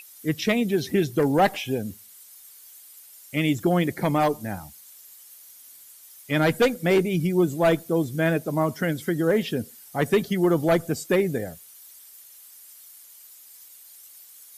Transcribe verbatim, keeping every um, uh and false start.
It changes his direction, and he's going to come out now. And I think maybe he was like those men at the Mount Transfiguration. I think he would have liked to stay there.